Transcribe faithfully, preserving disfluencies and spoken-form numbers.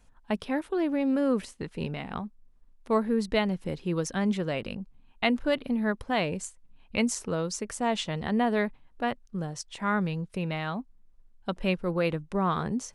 I carefully removed the female, for whose benefit he was undulating, and put in her place, in slow succession, another, but less charming female, a paperweight of bronze,